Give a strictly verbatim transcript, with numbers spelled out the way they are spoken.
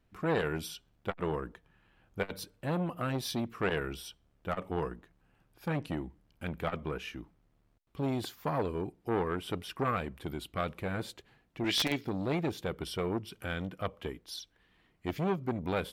prayers dot org. That's M I C prayers dot org. Thank you, and God bless you. Please follow or subscribe to this podcast to receive the latest episodes and updates. If you have been blessed